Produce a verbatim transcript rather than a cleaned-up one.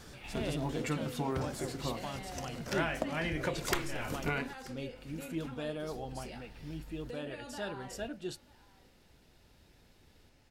So it doesn't all get drunk before uh, six o'clock. Right, I need a cup of tea now. Might right. make you feel better or might make me feel better, et cetera. Instead of just